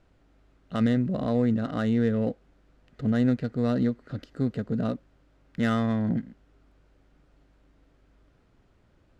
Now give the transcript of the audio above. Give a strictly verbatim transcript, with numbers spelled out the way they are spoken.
アメンボ青いだあいうえお。隣の客はよく柿食う客だ。にゃーん。